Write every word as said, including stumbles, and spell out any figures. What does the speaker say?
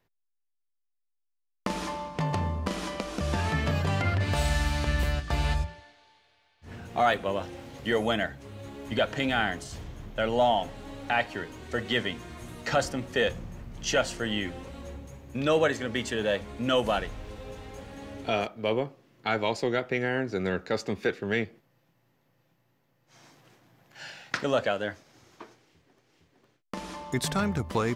All right, Bubba, you're a winner. You got Ping irons. They're long, accurate, forgiving, custom fit, just for you. Nobody's gonna beat you today, nobody. Uh, Bubba, I've also got Ping irons and they're custom fit for me. Good luck out there. It's time to play